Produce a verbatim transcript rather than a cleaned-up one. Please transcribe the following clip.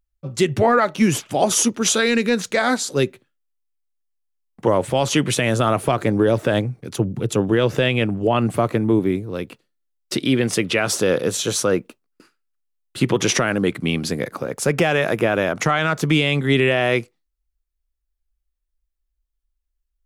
Did Bardock use false Super Saiyan against Gas? Like, bro, false Super Saiyan is not a fucking real thing. It's a it's a real thing in one fucking movie. Like, to even suggest it, it's just like people just trying to make memes and get clicks. I get it. I get it. I'm trying not to be angry today.